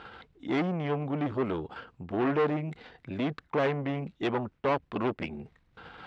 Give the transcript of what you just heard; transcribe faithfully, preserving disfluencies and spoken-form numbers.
এই নিয়মগুলি হলো বোল্ডারিং, লিড ক্লাইম্বিং এবং টপ রোপিং।